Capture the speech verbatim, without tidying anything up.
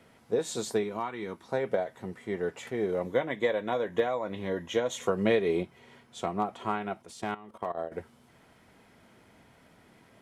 This is the audio playback computer too. I'm going to get another Dell in here just for MIDI, so I'm not tying up the sound card.